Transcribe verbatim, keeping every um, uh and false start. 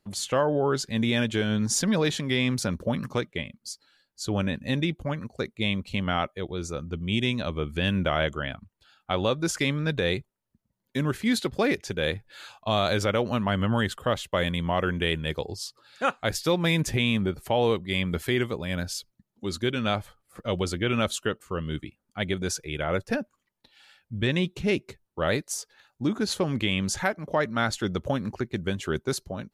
Star Wars, Indiana Jones, simulation games, and point-and-click games. So when an indie point-and-click game came out, it was uh, the meeting of a Venn diagram. I loved this game in the day and refused to play it today, uh, as I don't want my memories crushed by any modern-day niggles. I still maintain that the follow-up game, The Fate of Atlantis, was good enough. Uh, was a good enough script for a movie. I give this eight out of ten. Benny Cake writes, Lucasfilm Games hadn't quite mastered the point-and-click adventure at this point,